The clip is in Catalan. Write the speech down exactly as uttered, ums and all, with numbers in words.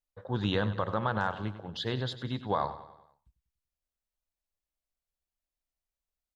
Acudien per demanar-li consell espiritual.